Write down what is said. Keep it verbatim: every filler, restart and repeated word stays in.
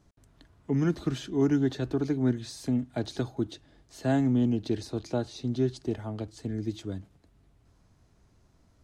Өмнөд хөрш өөрийгөө чадварлаг мэргэжсэн ажиллах хүч, сайн менежер, судлаач, шинжээчдээр хангаж сэргэлж байна.